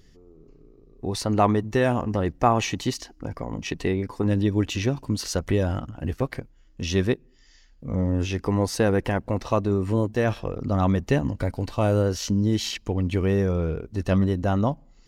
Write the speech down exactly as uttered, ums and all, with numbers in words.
au sein de l'armée de terre, dans les parachutistes. D'accord, donc j'étais grenadier voltigeur, comme ça s'appelait à, à l'époque, G V. Euh, j'ai commencé avec un contrat de volontaire dans l'armée de terre, donc un contrat signé pour une durée euh, déterminée d'un an.